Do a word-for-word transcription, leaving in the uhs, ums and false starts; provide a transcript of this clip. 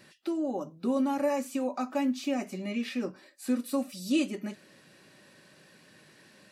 Что? Дон Орасио окончательно решил, Сырцов едет на...